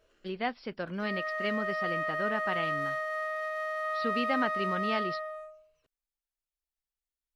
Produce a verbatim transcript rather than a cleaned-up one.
La realidad se tornó en extremo desalentadora para Emma. Su vida matrimonial y